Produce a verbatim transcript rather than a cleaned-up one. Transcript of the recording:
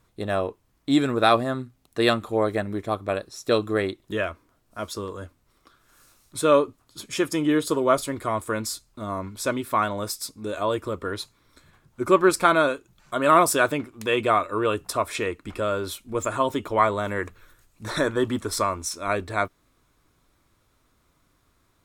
you know, even without him, the young core, again, we were talking about it, still great. Yeah, absolutely. So, shifting gears to the Western Conference, um, semifinalists, the L A Clippers. The Clippers kind of, I mean, honestly, I think they got a really tough shake because with a healthy Kawhi Leonard, they beat the Suns. I'd have